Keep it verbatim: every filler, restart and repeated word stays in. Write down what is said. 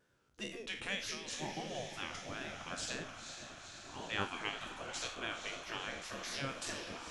The indications were all that way, I said. On the other hand, of course, they've now been trying for a certain